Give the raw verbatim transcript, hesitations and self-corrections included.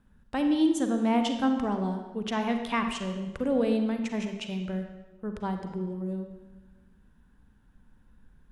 "By means of a magic umbrella, which I have captured and put away in my treasure chamber," replied the Boolooroo.